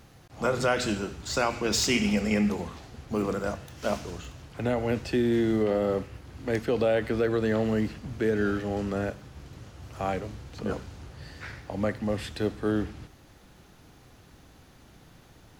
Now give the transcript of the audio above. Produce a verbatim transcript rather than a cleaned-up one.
That is actually the Southwest seating in the indoor, moving it out outdoors. And I went to uh, Mayfield Ag because they were the only bidders on that item. So yep. I'll make a motion to approve.